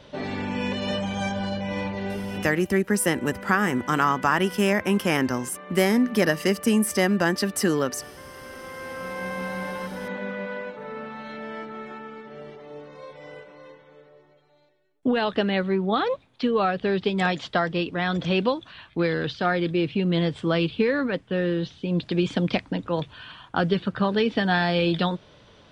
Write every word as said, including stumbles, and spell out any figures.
thirty-three percent with Prime on all body care and candles. Then get a fifteen-stem bunch of tulips. Welcome, everyone, to our Thursday night Stargate Roundtable. We're sorry to be a few minutes late here, but there seems to be some technical uh, difficulties, and I don't